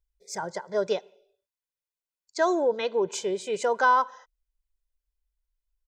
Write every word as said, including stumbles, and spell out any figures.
小涨六点。周五美股持续收高，